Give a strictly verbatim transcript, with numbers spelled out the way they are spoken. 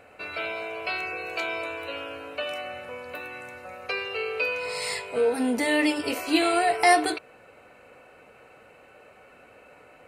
Wondering if you're ever